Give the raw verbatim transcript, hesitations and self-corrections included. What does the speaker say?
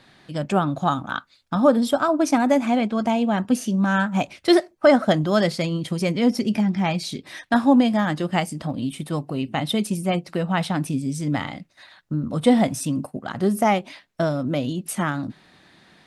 一个状况啦，然后或者是说啊，我想要在台北多待一晚，不行吗？嘿，就是会有很多的声音出现，就是一刚开始，那后面刚好就开始统一去做规范，所以其实在规划上其实是蛮，嗯，我觉得很辛苦啦，就是在呃每一场